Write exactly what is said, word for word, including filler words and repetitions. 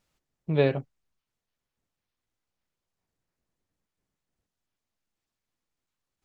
vero.